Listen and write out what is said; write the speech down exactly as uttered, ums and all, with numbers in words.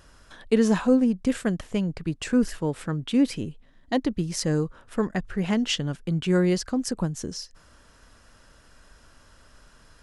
It is a wholly different thing to be truthful from duty, and to be so from apprehension of injurious consequences.